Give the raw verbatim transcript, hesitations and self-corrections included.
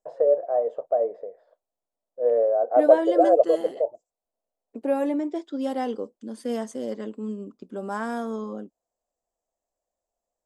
hacer a esos países? Eh, a, a cualquiera de los dos que Probablemente, escojas. probablemente estudiar algo, no sé, hacer algún diplomado,